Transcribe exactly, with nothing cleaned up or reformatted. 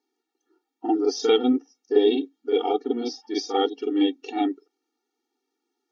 On the seventh day, the alchemists decided to make camp.